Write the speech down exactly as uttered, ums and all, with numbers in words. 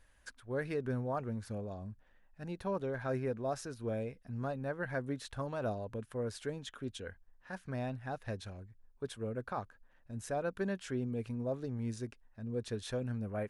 where he had been wandering so long, and he told her how he had lost his way and might never have reached home at all but for a strange creature, half man, half hedgehog, which rode a cock, and sat up in a tree making lovely music, and which had shown him the right